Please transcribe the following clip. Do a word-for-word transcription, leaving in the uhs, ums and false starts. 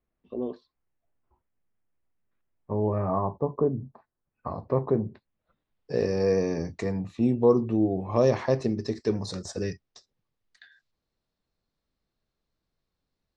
خلاص. هو اعتقد اعتقد آه كان في برضو هايا حاتم بتكتب مسلسلات.